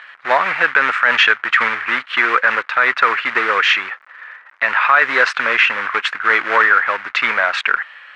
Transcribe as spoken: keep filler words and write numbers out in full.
Long had been the friendship between Rikyū and the Taito Hideyoshi, and high the estimation in which the great warrior held the tea master.